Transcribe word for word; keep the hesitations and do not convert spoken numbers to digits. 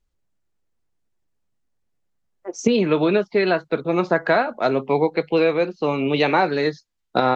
Sí, lo bueno es que las personas acá, a lo poco que pude ver, son muy amables.